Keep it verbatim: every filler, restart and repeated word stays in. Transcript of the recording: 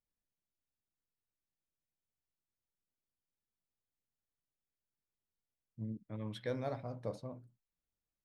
مم. انا المشكله ان انا حتى اصلا